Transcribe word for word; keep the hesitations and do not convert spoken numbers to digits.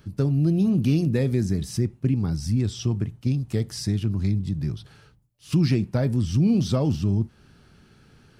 Então, ninguém deve exercer primazia sobre quem quer que seja no reino de Deus. Sujeitai-vos uns aos outros.